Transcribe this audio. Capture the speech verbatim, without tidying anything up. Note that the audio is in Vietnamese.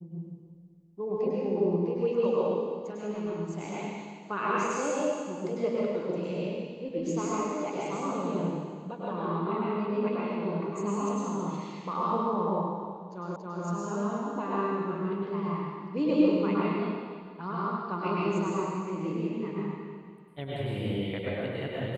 Nguồn cái nguồn cái quy củ, cho nên là mình sẽ phải set một cái lịch cụ thể. Ví dụ sáng thức dậy sáu giờ, bắt đầu nấu ăn đi đến bảy giờ ăn sáng xong rồi bỏ vô hộp, rồi rồi sau đó thứ Ba mình còn đi làm. Ví dụ như vậy nhé. Đó, còn em thì sao? Em thì nghĩ thế nào? Em thì các bạn biết hết rồi.